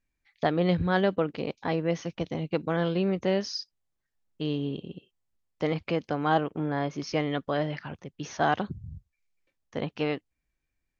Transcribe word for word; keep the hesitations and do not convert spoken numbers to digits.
También es malo porque hay veces que tenés que poner límites y tenés que tomar una decisión y no podés dejarte pisar. Tenés que